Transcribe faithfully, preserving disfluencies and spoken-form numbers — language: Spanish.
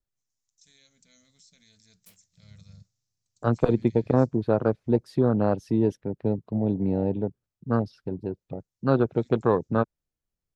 Sí, a mí también me gustaría el jetpack, la verdad. Aunque ahorita que me Preferiría puse a reflexionar, sí, es que, que como el miedo de lo... No, es que el jetpack. No, yo creo que el robot, no.